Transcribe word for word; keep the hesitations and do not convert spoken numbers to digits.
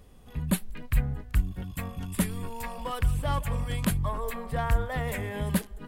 Too much suffering on our land.